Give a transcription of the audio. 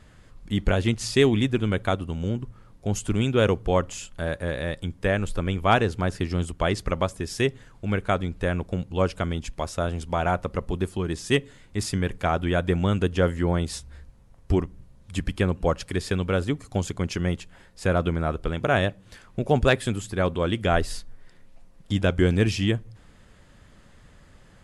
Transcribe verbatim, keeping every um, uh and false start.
E para a gente ser o líder do mercado do mundo, construindo aeroportos é, é, é, internos também, várias mais regiões do país, para abastecer o mercado interno com, logicamente, passagens baratas para poder florescer esse mercado e a demanda de aviões por, de pequeno porte crescer no Brasil, que consequentemente será dominada pela Embraer. Um complexo industrial do óleo e gás e da bioenergia.